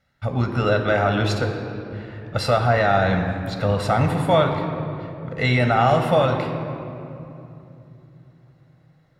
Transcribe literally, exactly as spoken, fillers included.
har udgivet alt, hvad jeg har lyst til. Og så har jeg øh, skrevet sange for folk, A and R'et folk,